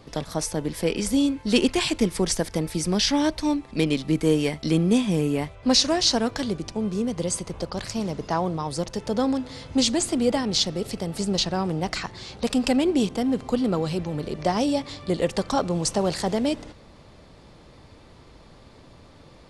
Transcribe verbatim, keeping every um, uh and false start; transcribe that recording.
الخاصة بالفائزين لإتاحة الفرصة في تنفيذ مشروعاتهم من البداية للنهاية. مشروع الشراكة اللي بتقوم بيه مدرسة ابتكار خانة بالتعاون مع وزارة التضامن مش بس بيدعم الشباب في تنفيذ مشاريعهم الناجحة، لكن كمان بيهتم بكل مواهبهم الإبداعية للارتقاء بمستوى الخدمات